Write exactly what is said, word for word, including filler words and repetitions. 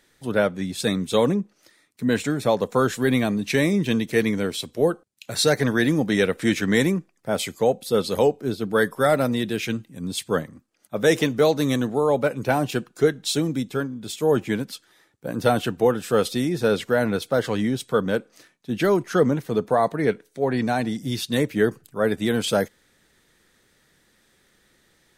would have the same zoning. Commissioners held a first reading on the change, indicating their support. A second reading will be at a future meeting. Pastor Culp says the hope is to break ground on the addition in the spring. A vacant building in rural Benton Township could soon be turned into storage units. Benton Township Board of Trustees has granted a special use permit to Joe Truman for the property at forty ninety East Napier, right at the intersection.